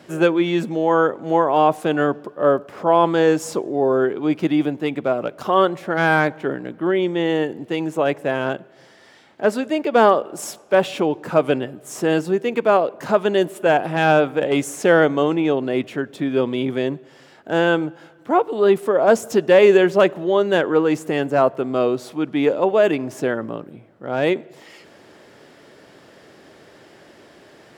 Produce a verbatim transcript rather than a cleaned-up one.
that we use more more often are, are promise, or we could even think about a contract or an agreement and things like that. As we think about special covenants, as we think about covenants that have a ceremonial nature to them even, um, probably for us today, there's like one that really stands out the most would be a wedding ceremony, right?